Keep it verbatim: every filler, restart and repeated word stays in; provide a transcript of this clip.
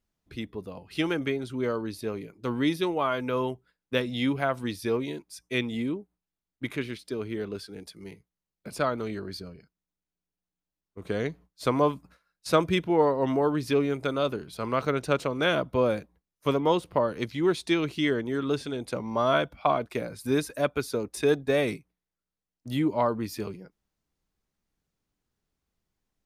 people, though. Human beings, we are resilient. The reason why I know that you have resilience in you, because you're still here listening to me. That's how I know you're resilient. Okay? Some of some people are, are more resilient than others. I'm not going to touch on that, but for the most part, if you are still here and you're listening to my podcast, this episode today, you are resilient.